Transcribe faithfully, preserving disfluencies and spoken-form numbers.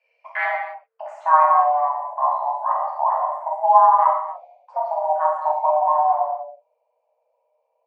I'm extremely nervous about this, like nervous, because we all have touch of imposter syndrome, and